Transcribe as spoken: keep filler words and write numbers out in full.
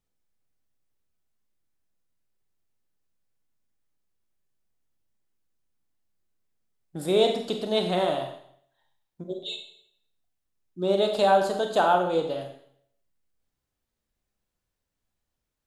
वेद कितने हैं? मेरे मेरे ख्याल से तो चार वेद है।